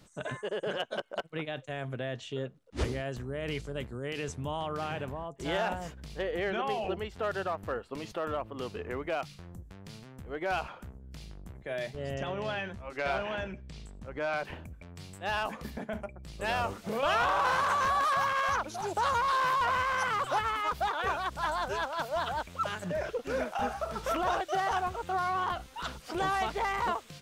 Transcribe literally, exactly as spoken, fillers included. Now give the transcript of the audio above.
Nobody got time for that shit. Are you guys ready for the greatest mall ride of all time? Yes. Here, here no. let me let me start it off first. Let me start it off a little bit. Here we go. Here we go. Okay. Yeah. Tell me when. Oh god. Tell me when. Oh god. Now. Now. Slow it down. I'm gonna throw up. Slow it down.